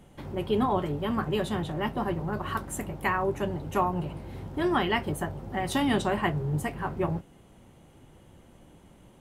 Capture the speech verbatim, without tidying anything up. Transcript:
你見到我哋而家賣呢個雙氧水咧，都係用一個黑色嘅膠樽嚟裝嘅，因為咧其實誒雙氧水係唔適合用